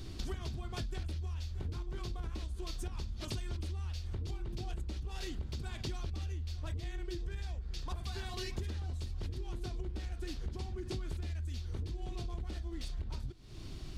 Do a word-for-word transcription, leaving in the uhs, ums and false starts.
Round boy, my death spot. I built my house on top of Salem slot. One porch, bloody, backyard money, like enemy bill. My family kills. Force of humanity drove me to insanity. Through all of my rivalries. I